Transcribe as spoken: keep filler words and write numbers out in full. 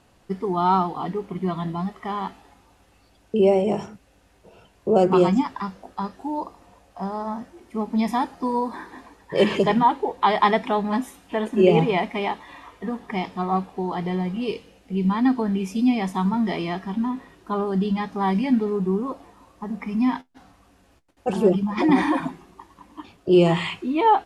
Itu wow, aduh perjuangan banget, Kak. Iya ya, luar biasa. Makanya aku aku eh, cuma punya satu. Karena aku a- ada trauma tersendiri Iya, ya, kayak aduh kayak kalau aku ada lagi gimana kondisinya ya, sama nggak ya? Karena kalau diingat lagi yang dulu-dulu, aduh kayaknya eh, perjuangan gimana? banget. Iya, Iya,